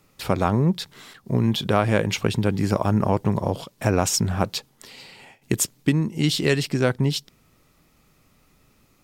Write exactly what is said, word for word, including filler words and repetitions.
verlangt und daher entsprechend dann diese Anordnung auch erlassen hat. Jetzt bin ich ehrlich gesagt nicht